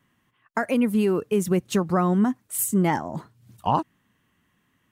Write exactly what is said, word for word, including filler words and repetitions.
Our interview is with Jerome Snell. Awesome.